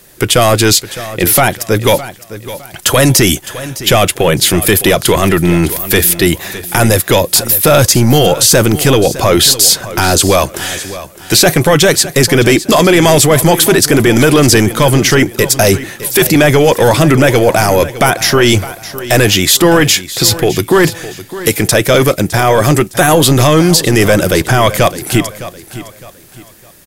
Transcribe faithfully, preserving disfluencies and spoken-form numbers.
Superchargers. In fact, they've got twenty charge points from fifty up to one hundred fifty, and they've got thirty more seven kilowatt posts as well. The second project is going to be not a million miles away from Oxford. It's going to be in the Midlands in Coventry. It's a fifty megawatt or one hundred megawatt hour battery energy storage to support the grid. It can take over and power one hundred thousand homes in the event of a power cut. Keep